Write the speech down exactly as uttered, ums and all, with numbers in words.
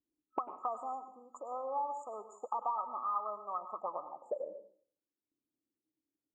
Point Pleasant Beach area, so it's about an hour north of Atlantic City.